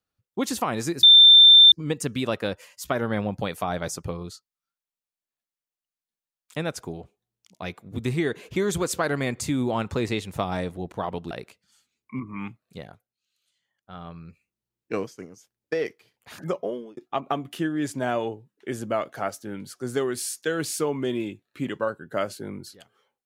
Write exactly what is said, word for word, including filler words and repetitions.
which is fine. It's, it's meant to be like a Spider-Man one point five, I suppose. And that's cool. Like, here, here's what Spider-Man two on PlayStation five will probably like. Mm-hmm. Yeah. Um, Yo, this thing is thick. The only I'm I'm curious now is about costumes, because there was there are so many Peter Parker costumes. Yeah.